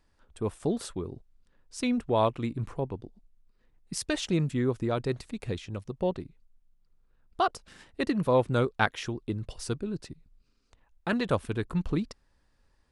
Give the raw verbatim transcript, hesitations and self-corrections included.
to a false will seemed wildly improbable, especially in view of the identification of the body. But it involved no actual impossibility, and it offered a complete